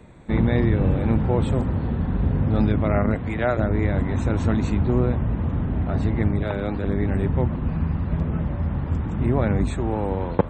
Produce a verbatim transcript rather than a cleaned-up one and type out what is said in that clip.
Y medio en un pozo donde para respirar había que hacer solicitudes, así que mirá de dónde le vino el hipoco. Y bueno, y subo